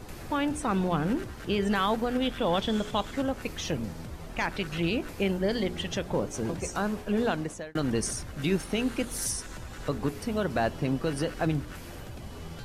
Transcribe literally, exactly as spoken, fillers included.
Point someone is now going to be taught in the popular fiction category in the literature courses. Okay, I'm a little undecided on this. Do you think it's a good thing or a bad thing? Because, I mean,